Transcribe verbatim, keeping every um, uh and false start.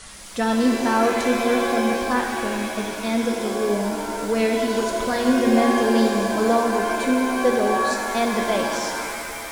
Johnny bowed to her from the platform at the end of the room, where he was playing the mandolin along with two fiddles and the bass.